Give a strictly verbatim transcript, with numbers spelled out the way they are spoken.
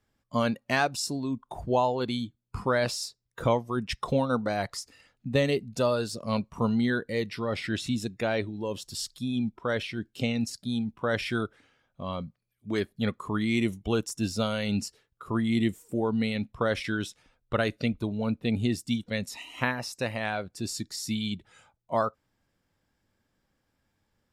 on absolute quality press coverage cornerbacks than it does on premier edge rushers. He's a guy who loves to scheme pressure, can scheme pressure uh, with, you know, creative blitz designs, creative four-man pressures. But I think the one thing his defense has to have to succeed are